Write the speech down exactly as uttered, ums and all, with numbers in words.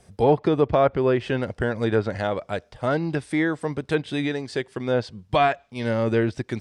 Bulk of the population apparently doesn't have a ton to fear from potentially getting sick from this, but, you know, there's the